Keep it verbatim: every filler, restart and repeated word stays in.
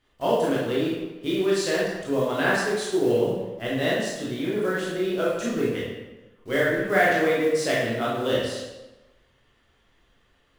Ultimately, he was sent to a monastic school and thence to the University of Tübingen, where he graduated second on the list.